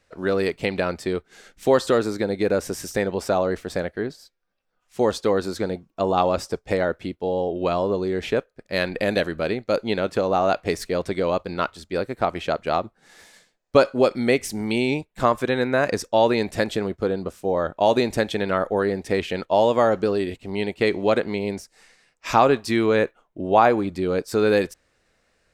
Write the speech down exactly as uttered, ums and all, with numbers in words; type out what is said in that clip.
Really, it came down to four stores is going to get us a sustainable salary for Santa Cruz. Four stores is going to allow us to pay our people well, the leadership and and everybody, but, you know, to allow that pay scale to go up and not just be like a coffee shop job. But what makes me confident in that is all the intention we put in before, all the intention in our orientation, all of our ability to communicate what it means, how to do it, why we do it, so that it's